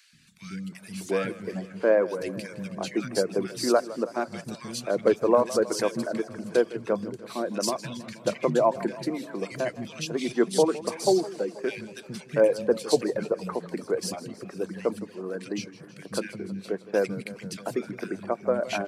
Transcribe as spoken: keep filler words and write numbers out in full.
work in a fair way. I think uh, there were two lacks in the past. Uh, both the last Labour government and this Conservative government have tightened them up. That's something I'll continue to look at. I think if you abolish the whole status, uh, then probably ends up costing Britain money, because there'll be some people who will then leave the country. But um, I think we can be tougher,